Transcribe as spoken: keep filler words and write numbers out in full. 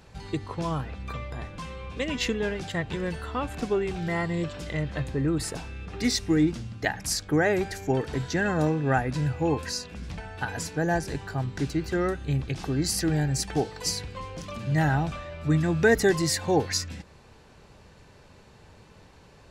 a quiet companion. Many children can even comfortably manage an Appaloosa. This breed that's great for a general riding horse, as well as a competitor in equestrian sports. Now we know better this horse.